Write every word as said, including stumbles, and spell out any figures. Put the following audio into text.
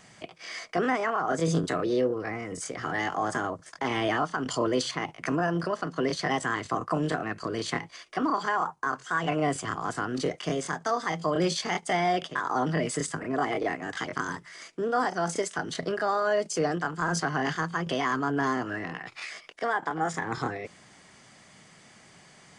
咁咧，因為我之前做醫護嗰陣時候咧，我就誒、呃、有一份 police check，咁咧嗰份 police check 咧就係 for 工作嘅 police check。咁我喺度 apply 緊嘅時候，我就諗住其實都係 police check 啫。其實我諗佢哋 system 應該都係一樣嘅睇法，咁都係個 system 出，應該照樣等翻上去，慳翻幾廿蚊啦咁樣樣。咁啊等咗上去。